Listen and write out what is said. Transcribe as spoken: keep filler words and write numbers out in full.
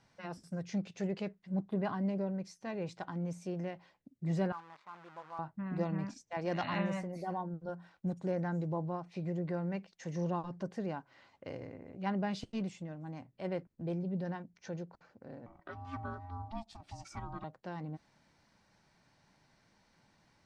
Aslında çünkü çocuk hep mutlu bir anne görmek ister ya, işte annesiyle güzel anlaşan bir baba Hı görmek hı. ister ya da annesini Evet. devamlı mutlu eden bir baba figürü görmek çocuğu rahatlatır ya. Ee, yani ben şeyi düşünüyorum, hani evet belli bir dönem çocuk e, anne olduğu için fiziksel olarak da hani